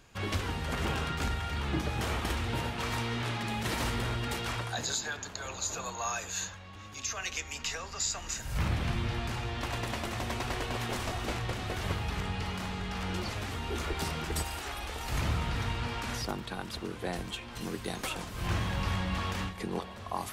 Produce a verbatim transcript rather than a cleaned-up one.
I just heard the girl is still alive. You trying to get me killed or something? Sometimes revenge and redemption can look awful.